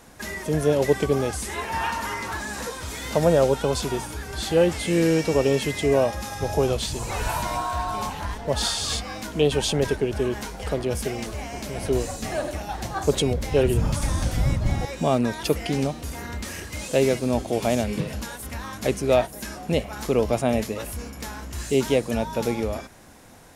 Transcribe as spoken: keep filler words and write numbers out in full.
全然おごってくれないです。たまにはおごってほしいです。試合中とか練習中はもう声出して、まあ、練習を締めてくれてる感じがするので、すごいこっちもやる気出ます。まあ、あの直近の大学の後輩なんで、あいつがね苦労を重ねてええ契約になった時は